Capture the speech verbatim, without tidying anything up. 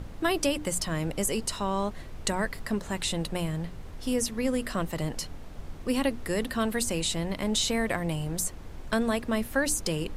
My date this time is a tall, dark-complexioned man. He is really confident. We had a good conversation and shared our names. Unlike my first date,